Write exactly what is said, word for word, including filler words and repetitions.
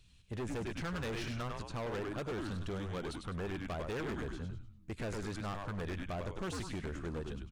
It is a determination not to tolerate others in doing what is permitted by their religion, because it is not permitted by the persecutor's religion.